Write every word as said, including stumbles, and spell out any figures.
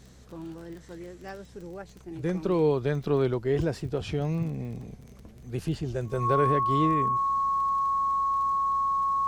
con los soldados uruguayos en el dentro, Congo. Dentro de lo que es la situación difícil de entender desde aquí,